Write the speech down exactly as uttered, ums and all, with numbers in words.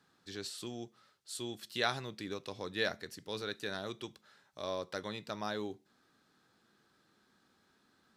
že sú, sú vtiahnutí do toho deja. Keď si pozrete na YouTube, uh, tak oni tam majú